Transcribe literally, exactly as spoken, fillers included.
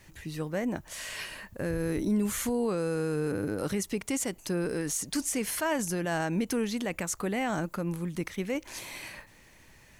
plus urbaine. Euh, il nous faut euh, respecter cette, euh, toutes ces phases de la méthodologie de la carte scolaire, hein, comme vous le décrivez.